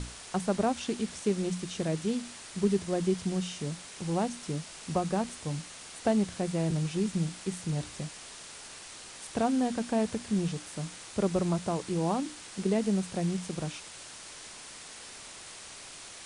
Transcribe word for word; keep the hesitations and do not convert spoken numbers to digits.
А собравший их все вместе чародей будет владеть мощью, властью, богатством, станет хозяином жизни и смерти. Странная какая-то книжица, пробормотал Иоанн, глядя на страницы брошюры.